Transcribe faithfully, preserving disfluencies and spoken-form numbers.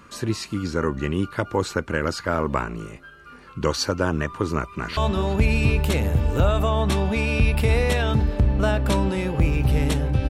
austrijskih zarobljenika posle prelaska Albanije. Do sada nepoznat naš.